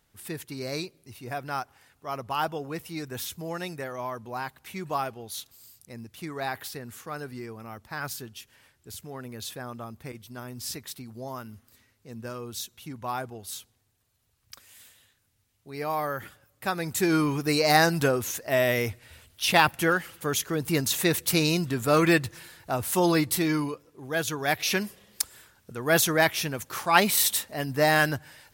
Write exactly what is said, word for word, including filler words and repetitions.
fifty-eight. If you have not brought a Bible with you this morning, there are black pew Bibles in the pew racks in front of you, and our passage this morning is found on page nine sixty-one in those pew Bibles. We are coming to the end of a chapter, First Corinthians fifteen, devoted uh, fully to resurrection, the resurrection of Christ, and then